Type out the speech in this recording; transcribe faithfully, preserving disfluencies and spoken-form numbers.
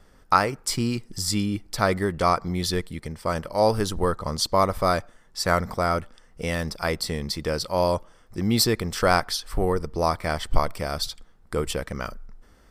I T Z Tiger dot music. You can find all his work on Spotify, SoundCloud, and iTunes. He does all the music and tracks for the Blockhash podcast. Go check him out.